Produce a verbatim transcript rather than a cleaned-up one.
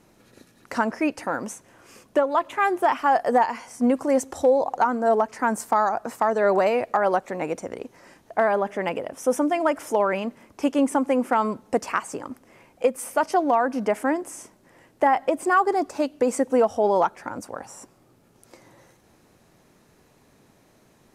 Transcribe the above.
concrete terms, the electrons that have that nucleus pull on the electrons far farther away are electronegativity, or electronegative. So something like fluorine taking something from potassium, it's such a large difference that it's now going to take basically a whole electron's worth.